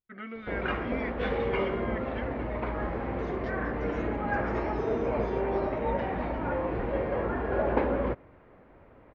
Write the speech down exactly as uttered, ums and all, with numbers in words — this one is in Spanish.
No lo de